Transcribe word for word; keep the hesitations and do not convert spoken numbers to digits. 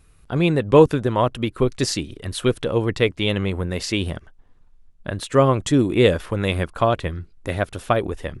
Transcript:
I mean that both of them ought to be quick to see and swift to overtake the enemy when they see him, and strong too if, when they have caught him, they have to fight with him.